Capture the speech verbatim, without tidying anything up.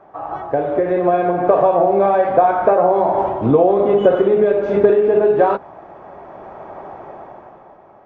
कल के दिन मैं मुंतखब होऊंगा, एक डॉक्टर हूं, लोगों की तकलीफें अच्छी तरीके से जान